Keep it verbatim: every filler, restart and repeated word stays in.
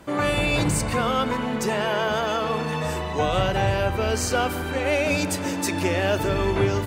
Rain's coming down, whatever's our fate, together we'll